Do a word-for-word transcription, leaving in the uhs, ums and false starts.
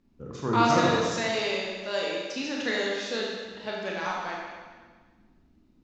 for the I was gonna title. say the teaser trailer should have been out by